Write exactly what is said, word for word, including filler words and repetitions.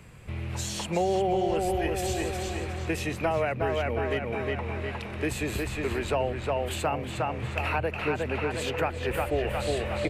Small as this, this is no Aboriginal little. This is the result of some cataclysmic destructive force.